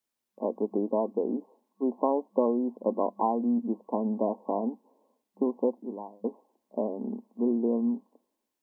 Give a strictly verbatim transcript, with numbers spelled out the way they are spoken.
At the database, we found stories about Ali Iskandar Khan, Joseph Elias, and William